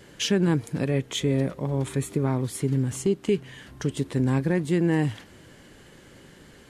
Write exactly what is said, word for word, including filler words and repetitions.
Reč je o festivalu Cinema City. Čućete nagrađene